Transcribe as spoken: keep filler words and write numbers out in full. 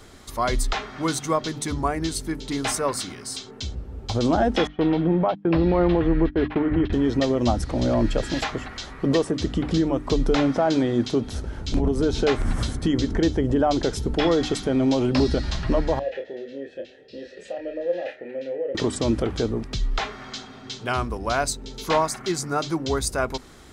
fights was dropping to minus fifteen Celsius. Ви знаєте, що на Донбасі зимою може бути холодніше, ніж на Вернадському, я вам чесно скажу. Тут досить такий клімат континентальний, і тут морози ще в тих відкритих ділянках степової частини можуть бути набагато холодніше, ніж саме на Вернадському. Ми не говоримо про всю Антарктиду. Nonetheless, frost is not the worst type of